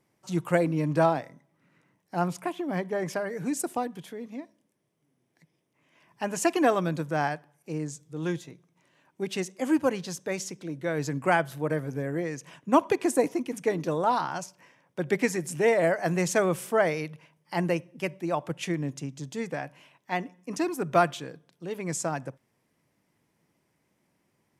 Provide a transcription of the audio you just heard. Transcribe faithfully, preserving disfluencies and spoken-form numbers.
Ukrainian dying. And I'm scratching my head going, sorry, who's the fight between here? And the second element of that is the looting, which is everybody just basically goes and grabs whatever there is, not because they think it's going to last, but because it's there and they're so afraid and they get the opportunity to do that. And in terms of the budget, leaving aside the